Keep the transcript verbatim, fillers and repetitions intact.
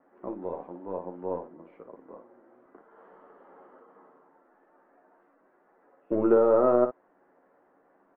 الله الله الله ما شاء الله. أولئك